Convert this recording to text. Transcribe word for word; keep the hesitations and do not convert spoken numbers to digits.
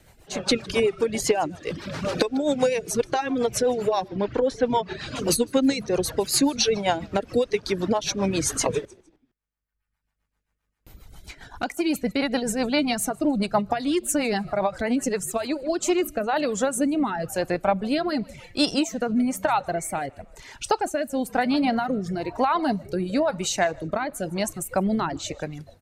Тільки поліціянти. Тому ми звертаємо на це увагу. Ми просимо зупинити розповсюдження наркотиків в нашому місті. Активисты передали заявление сотрудникам полиции. Правоохранители, в свою очередь, сказали, уже занимаются этой проблемой и ищут администратора сайта. Что касается устранения наружной рекламы, то ее обещают убрать совместно с коммунальщиками.